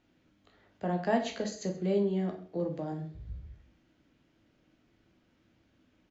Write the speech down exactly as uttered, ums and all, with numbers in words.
прокачка сцепления урбан